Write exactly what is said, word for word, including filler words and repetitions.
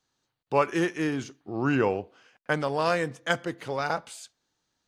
but it is real. And the Lions' epic collapse